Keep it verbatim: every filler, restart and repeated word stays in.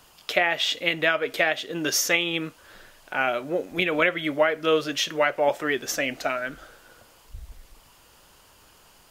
cache and Dalvik cache in the same, uh, you know, whenever you wipe those, it should wipe all three at the same time.